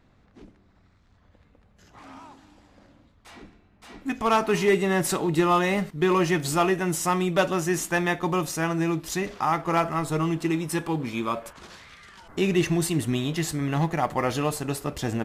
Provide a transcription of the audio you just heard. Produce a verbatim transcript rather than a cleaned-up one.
Vypadá to, že jediné, co udělali, bylo, že vzali ten samý battle systém, jako byl v Silent Hillu tři a akorát nás ho donutili více používat. I když musím zmínit, že se mi mnohokrát podařilo se dostat přes